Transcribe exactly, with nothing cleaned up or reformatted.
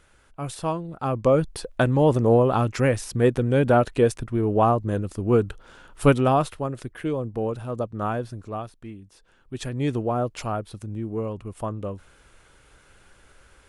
Our song, our boat, and more than all, our dress, made them no doubt guess that we were wild men of the wood, for at last one of the crew on board held up knives and glass beads, which I knew the wild tribes of the New World were fond of.